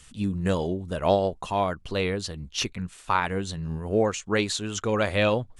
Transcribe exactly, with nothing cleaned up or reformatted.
you know that all card players and chicken fighters and horse racers go to hell?